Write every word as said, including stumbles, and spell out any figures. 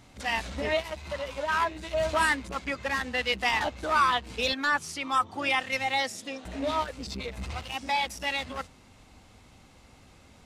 Deve essere grande. Quanto più grande di te? otto anni. Il massimo a cui arriveresti? dodici. Potrebbe essere tuo